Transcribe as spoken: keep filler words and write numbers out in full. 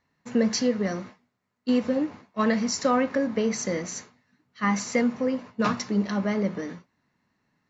Material, even on a historical basis, has simply not been available.